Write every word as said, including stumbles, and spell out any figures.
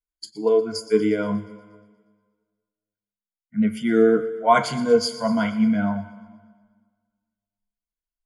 below this video. And if you're watching this from my email,